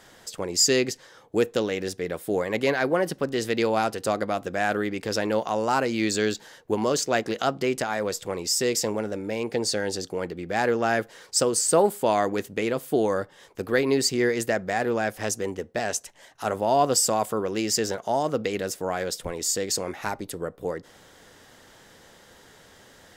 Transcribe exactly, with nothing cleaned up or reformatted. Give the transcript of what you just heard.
twenty-six with the latest beta four. And again, I wanted to put this video out to talk about the battery because I know a lot of users will most likely update to i O S twenty-six, and one of the main concerns is going to be battery life. So, so far with beta four, the great news here is that battery life has been the best out of all the software releases and all the betas for i O S twenty-six, so I'm happy to report.